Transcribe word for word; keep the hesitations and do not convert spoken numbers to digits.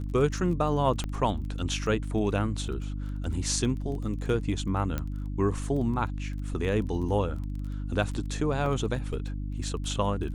Bertrand Ballard's prompt and straightforward answers, and his simple and courteous manner were a full match for the able lawyer, and after two hours of effort he subsided.